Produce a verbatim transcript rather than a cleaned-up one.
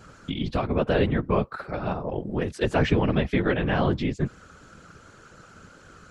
You talk about that in your book. Uh, it's, it's actually one of my favorite analogies. And